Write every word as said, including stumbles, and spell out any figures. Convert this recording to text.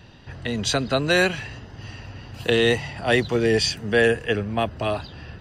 en Santander. Eh, ahí puedes ver el mapa